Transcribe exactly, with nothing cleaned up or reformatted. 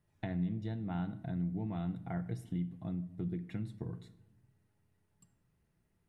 An Indian man and woman are asleep on public transport.